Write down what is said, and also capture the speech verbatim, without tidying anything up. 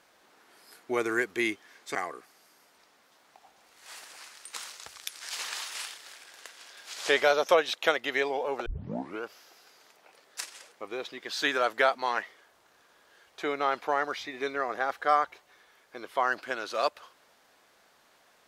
whether it be powder. Okay guys, I thought I'd just kind of give you a little overview of this, and you can see that I've got my two oh nine primer seated in there on half cock, and the firing pin is up.